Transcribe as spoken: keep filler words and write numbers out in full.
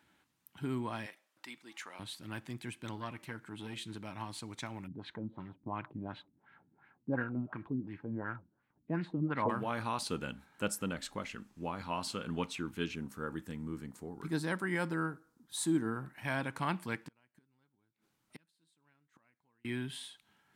who I deeply trust, and I think there's been a lot of characterizations about Hassa, which I want to discuss on this podcast, that are not completely fair, and some that so are. Why Hassa then? That's the next question. Why Hassa, and what's your vision for everything moving forward? Because every other suitor had a conflict that I couldn't live with. Emphasis around trichlor use,